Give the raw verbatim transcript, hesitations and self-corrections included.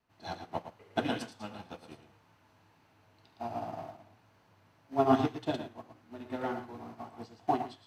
to have a pop-up. Have you noticed time to have that feeling? Uh, when I hit the turning point, when you go around the corner, there's a point